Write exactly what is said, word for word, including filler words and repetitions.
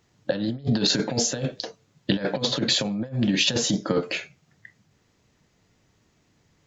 La limite de ce concept est la construction même du châssis-coque.